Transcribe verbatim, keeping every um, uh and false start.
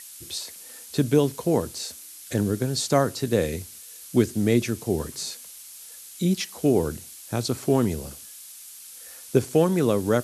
to build chords. And we're going to start today with major chords. Each chord has a formula. The formula represents